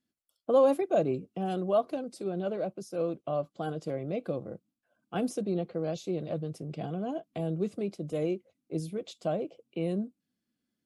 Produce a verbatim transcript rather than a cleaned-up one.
Hello, everybody, and welcome to another episode of Planetary Makeover. I'm Sabina Qureshi in Edmonton, Canada, and with me today is Rich Teich in